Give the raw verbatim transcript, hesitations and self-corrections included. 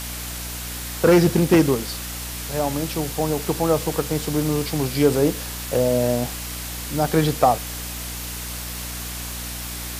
três e trinta e dois. Realmente o, pão, o que o Pão de Açúcar tem subido nos últimos dias aí é inacreditável.